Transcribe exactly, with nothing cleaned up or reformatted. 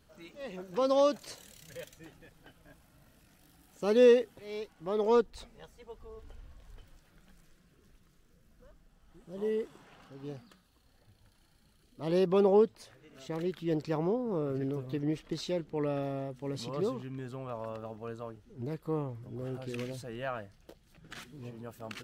Bonne route. Merci. Salut et bonne route. Merci beaucoup. Allez, très bien. Allez, bonne route. Charlie, tu viens de Clermont, euh, tu es venu spécial pour la, pour la cyclo. J'ai une maison vers, vers Bourg-les-Orgues. D'accord. Donc, donc euh, voilà. Ça hier et je vais venir faire un peu.